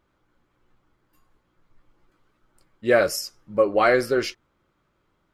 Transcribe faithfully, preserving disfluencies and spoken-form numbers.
Yes, but why is there